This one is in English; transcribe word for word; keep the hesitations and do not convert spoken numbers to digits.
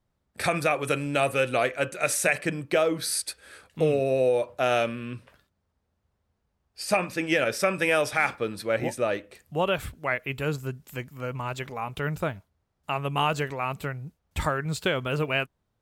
comes out with another, like, a, a second ghost, mm. or um, something, you know, something else happens where he's what, like... What if, wait, he does the, the, the magic lantern thing, and the magic lantern turns to him as it went,